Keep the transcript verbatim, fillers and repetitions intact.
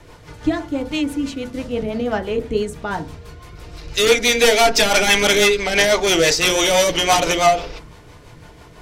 क्या कहते इसी क्षेत्र के रहने वाले तेजपाल। एक दिन देखा चार गाय मर गई, मैंने कहा कोई वैसे ही हो गया होगा बीमार बीमार